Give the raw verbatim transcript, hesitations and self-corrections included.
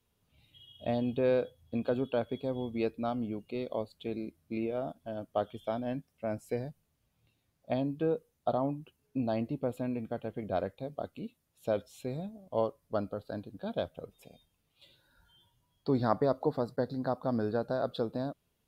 And इनका जो traffic है वो Vietnam, UK, Australia, Pakistan and France से है। एंड अराउंड नाइन्टी परसेंट इनका ट्रैफिक डायरेक्ट है, बाकी सर्च से है, और वन परसेंट इनका रेफरल से है। तो यहाँ पे आपको फर्स्ट बैकलिंक आपका मिल जाता है। अब चलते हैं